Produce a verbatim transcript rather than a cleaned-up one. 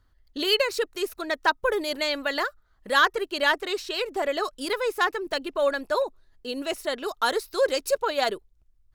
Leadership తీసుకున్న తప్పుడు నిర్ణయం వల్ల రాత్రికి రాత్రే షేర్ ధరలో ఇరవై శాతం తగ్గిపోవడంతో ఇన్వెస్టర్లు అరుస్తూ రెచ్చిపోయారు.